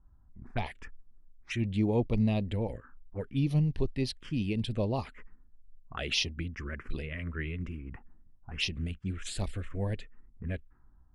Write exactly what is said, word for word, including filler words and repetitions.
In fact, should you open that door, or even put this key into the lock, I should be dreadfully angry indeed. I should make you suffer for it in a